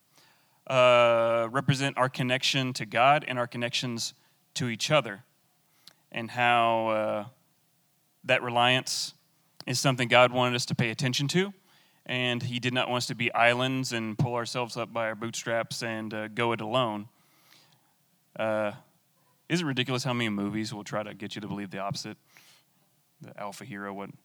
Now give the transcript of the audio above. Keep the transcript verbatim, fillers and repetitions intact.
uh, represent our connection to God and our connections to each other, and how uh, that reliance is something God wanted us to pay attention to, and he did not want us to be islands and pull ourselves up by our bootstraps and uh, go it alone. Uh, isn't it ridiculous how many movies will try to get you to believe the opposite? The alpha hero, what